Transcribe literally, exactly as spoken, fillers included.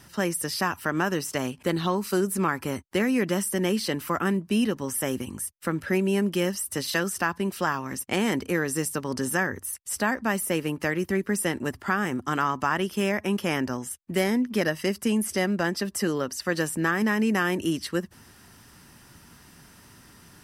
place to shop for Mother's Day than Whole Foods Market. They're your destination for unbeatable savings, from premium gifts to show-stopping flowers and irresistible desserts. Start by saving thirty-three percent with Prime on all body care and candles. Then get a fifteen-stem bunch of tulips for just nine ninety-nine each with